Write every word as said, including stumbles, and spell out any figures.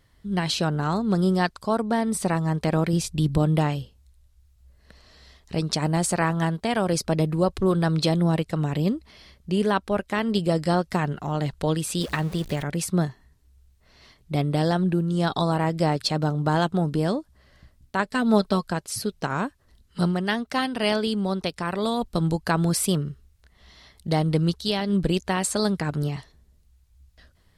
nasional mengingat korban serangan teroris di Bondi. Rencana serangan teroris pada dua puluh enam Januari kemarin dilaporkan digagalkan oleh polisi anti-terorisme. Dan dalam dunia olahraga cabang balap mobil, Takamoto Katsuta memenangkan rally Monte Carlo pembuka musim. Dan demikian berita selengkapnya.